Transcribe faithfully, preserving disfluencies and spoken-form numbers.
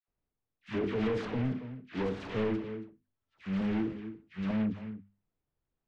The election was held May ninth,